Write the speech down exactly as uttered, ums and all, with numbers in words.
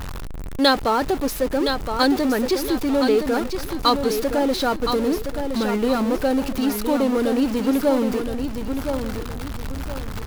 నా పాత పుస్తకం అంత మంచి స్థితిలో లేక ఆ పుస్తకాల షాపుతోను మళ్ళీ అమ్మకానికి తీసుకోడేమోనని దిగులుగా ఉంది దిగులుగా ఉంది